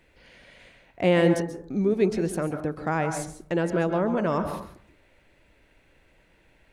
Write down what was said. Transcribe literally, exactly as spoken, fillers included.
and moving to the sound of their cries. And as my alarm went off,